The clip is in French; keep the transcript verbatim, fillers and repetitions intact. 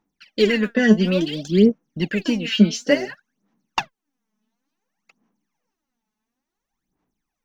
Il est le père d'Émile Villiers, député du Finistère.